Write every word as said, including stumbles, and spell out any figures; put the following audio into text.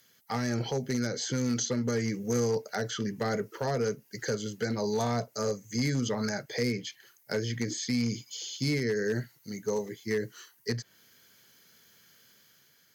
I am hoping that soon somebody will actually buy the product, because there's been a lot of views on that page. As you can see here, let me go over here. It's